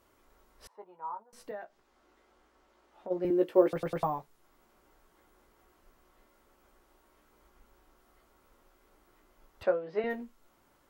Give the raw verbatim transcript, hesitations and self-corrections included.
sitting on the step, holding the torso tall. Toes in,